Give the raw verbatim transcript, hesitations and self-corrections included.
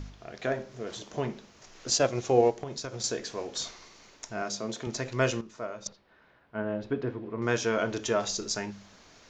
Okay, which is zero point seven four or zero point seven six volts. Uh, so I'm just going to take a measurement first, and it's a bit difficult to measure and adjust at the same